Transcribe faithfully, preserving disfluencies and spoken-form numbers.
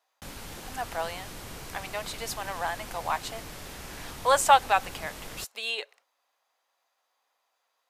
Isn't that brilliant? I mean, don't you just want to run and go watch it? Well, let's talk about the characters. The